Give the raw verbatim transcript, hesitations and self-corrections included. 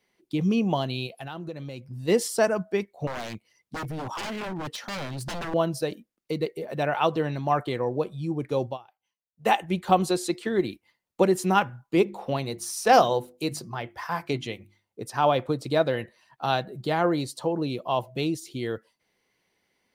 give me money, and I'm going to make this set of Bitcoin give you higher returns than the ones that, that are out there in the market or what you would go buy. That becomes a security. But it's not Bitcoin itself. It's my packaging. It's how I put it together. And uh, Gary is totally off base here.